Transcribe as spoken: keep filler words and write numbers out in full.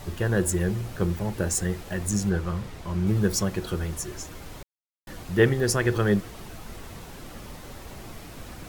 et canadienne comme fantassin à dix-neuf ans en mille neuf cent quatre-vingt-dix. Dès mille neuf cent quatre-vingt-dix,